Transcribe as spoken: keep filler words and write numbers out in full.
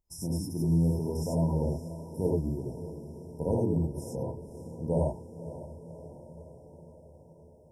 сместили мне этого самого Кавира. Правильно написал? Да.